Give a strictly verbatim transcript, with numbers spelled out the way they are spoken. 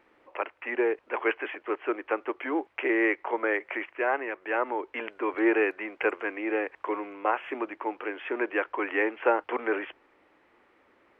partire da queste situazioni, tanto più che come cristiani abbiamo il dovere di intervenire con un massimo di comprensione e di accoglienza pur nel rispetto